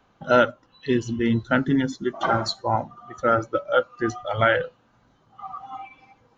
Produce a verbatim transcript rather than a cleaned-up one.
Earth is being continuously transformed because the Earth is alive.